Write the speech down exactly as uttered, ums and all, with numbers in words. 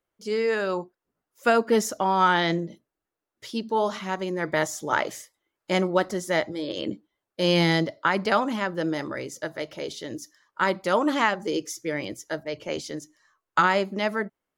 do focus on people having their best life. And what does that mean? And I don't have the memories of vacations. I don't have the experience of vacations. I've never